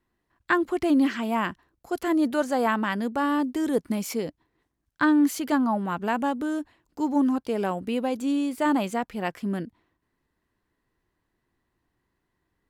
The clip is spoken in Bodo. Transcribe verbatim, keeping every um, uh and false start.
आं फोथायनो हाया खथानि दर्जाया मानोबा दोरोदनायसो! आं सिगाङाव माब्लाबाबो गुबुन हटेलाव बेबायदि जानाय जाफेराखैमोन!